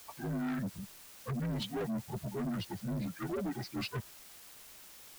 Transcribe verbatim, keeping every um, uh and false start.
который один из главных пропагандистов музыки роботов, то есть